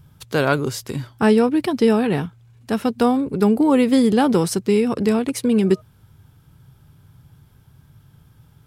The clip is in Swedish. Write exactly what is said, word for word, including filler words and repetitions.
efter augusti? Ja, jag brukar inte göra det. Därför att de, de går i vila då, så att det, det har liksom ingen betydelse.